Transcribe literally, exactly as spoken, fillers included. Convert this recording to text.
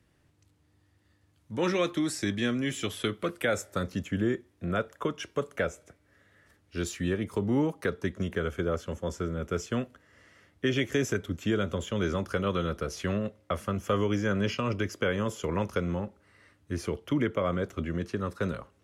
Bonjour à tous et bienvenue sur ce podcast intitulé Nat Coach Podcast. Je suis Éric Rebourg, cadre technique à la Fédération Française de Natation, et j'ai créé cet outil à l'intention des entraîneurs de natation afin de favoriser un échange d'expériences sur l'entraînement et sur tous les paramètres du métier d'entraîneur.